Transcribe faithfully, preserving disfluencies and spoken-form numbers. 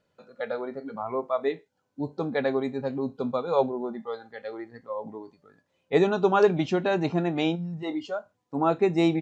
Category থাকলে ভালো পাবে, উত্তম ক্যাটাগরিতে থাকলে উত্তম পাবে, অগ্রগতি প্রয়োজন ক্যাটাগরিতে থাকলে অগ্রগতি প্রয়োজন। এই জন্য তোমাদের বিষয়টা যেখানে মেইন যে বিষয়, তোমাকে যেই